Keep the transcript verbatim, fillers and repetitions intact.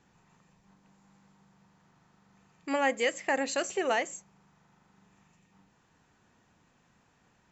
молодец хорошо слилась